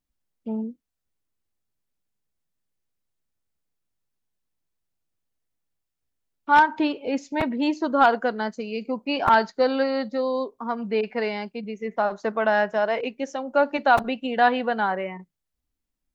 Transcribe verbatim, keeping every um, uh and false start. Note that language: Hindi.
हम्म। हाँ ठीक, इसमें भी सुधार करना चाहिए क्योंकि आजकल जो हम देख रहे हैं कि जिस हिसाब से पढ़ाया जा रहा है, एक किस्म का किताबी कीड़ा ही बना रहे हैं।